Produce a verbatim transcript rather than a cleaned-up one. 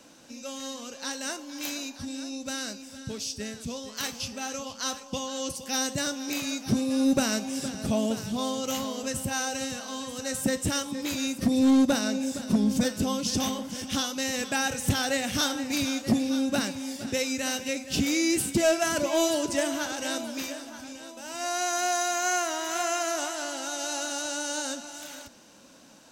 انگار علم میکوبند پشت تو اکبر و عباس قدم میکوبند، کافها را به سر آن ستم میکوبند، کوفه تا شام همه بر سر هم میکوبند، بیرق کیست که بر اوج حرم میکوبند.